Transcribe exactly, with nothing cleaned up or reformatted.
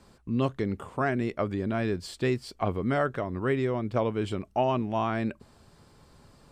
nook and cranny of the United States of America, on the radio, on television, online.